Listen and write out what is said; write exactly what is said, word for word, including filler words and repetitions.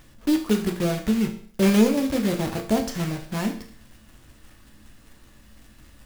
Who could the girl be? Alone on the river at that time of night?